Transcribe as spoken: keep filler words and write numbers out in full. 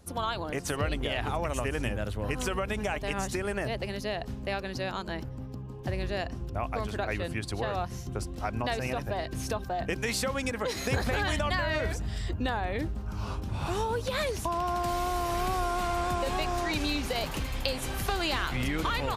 That's the one I want. It's a running gag. Yeah, I want to still in it. That as well. It's a running gag. It's still in it. They're going to do it. They are going to do it, aren't they? Are they going to do it? No, I just I refuse to work. Show us. Just I'm not no, saying anything. No, stop it. Stop it. They're showing it. They play with our no. nerves. No. Oh yes. Oh. The victory music is fully out. Beautiful. I'm not